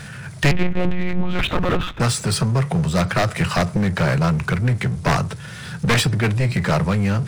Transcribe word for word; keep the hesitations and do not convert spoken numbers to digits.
गुज़श्ता बरस दस दिसंबर को मुज़ाकरात के खात्मे का ऐलान करने के बाद दहशतगर्दी की कार्रवाइयां